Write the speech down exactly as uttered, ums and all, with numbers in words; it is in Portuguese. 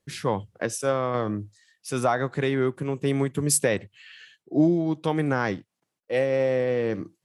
Fechou. Essa, essa zaga, eu creio eu que não tem muito mistério. O Tomnai é...